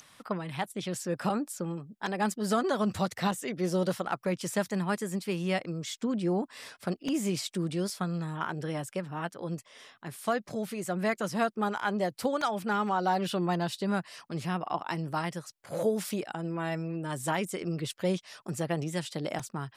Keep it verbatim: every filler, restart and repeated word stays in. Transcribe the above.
Willkommen, ein herzliches Willkommen zu einer ganz besonderen Podcast-Episode von Upgrade Yourself, denn heute sind wir hier im Studio von Easy Studios von Andreas Gebhardt und ein Vollprofi ist am Werk, das hört man an der Tonaufnahme alleine schon meiner Stimme und ich habe auch ein weiteres Profi an meiner Seite im Gespräch und sage an dieser Stelle erstmal